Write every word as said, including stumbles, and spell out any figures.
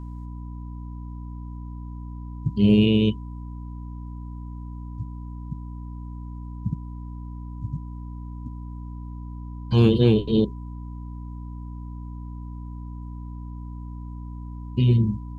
อืมอืมอืมอืมอืม